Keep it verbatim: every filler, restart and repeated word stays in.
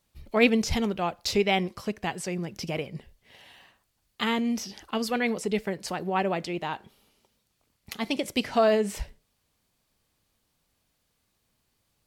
or even ten on the dot to then click that Zoom link to get in. And I was wondering what's the difference, like why do I do that? I think it's because